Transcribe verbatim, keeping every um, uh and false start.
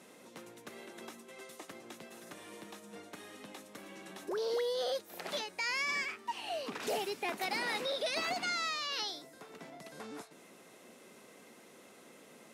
見つけた。デルタからは逃げられない。